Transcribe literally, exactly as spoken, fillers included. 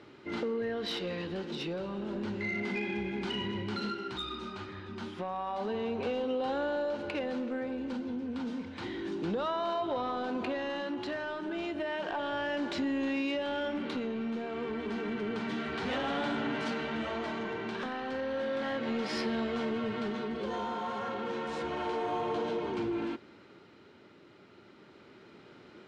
We'll share the joy. Falling in love can bring. No one can tell me that I'm too young to know. Young to know. I love you so. Love you so.